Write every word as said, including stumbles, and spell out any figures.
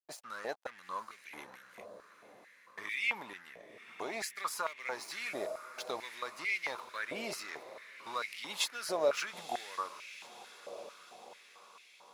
на это много времени. Римляне быстро сообразили, что во владениях Паризии логично заложить город.